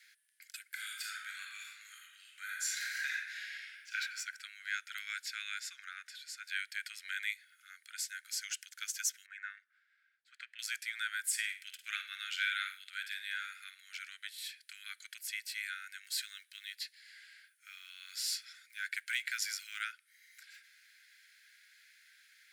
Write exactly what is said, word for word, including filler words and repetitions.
Tak to by vôbec ťažko sa k tomu vyjadrovať, ale som rád, že sa dejú tieto zmeny a presne ako si už v podcaste spomínal, sú to pozitívne veci, podpora manažéra od vedenia a môže robiť to, ako to cíti a nemusí len plniť uh, nejaké príkazy z hora.